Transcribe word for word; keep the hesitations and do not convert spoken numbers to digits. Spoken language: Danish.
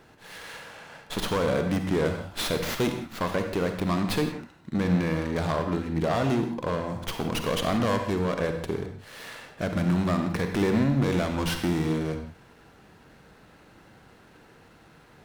så tror jeg, at vi bliver sat fri fra rigtig, rigtig mange ting. Men øh, jeg har oplevet i mit eget liv, og tror måske også andre oplever, at, øh, at man nogle gange kan glemme, eller måske... Øh,